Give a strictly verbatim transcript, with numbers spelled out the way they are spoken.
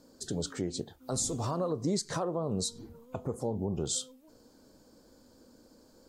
was created. And subhanAllah, these caravans have performed wonders.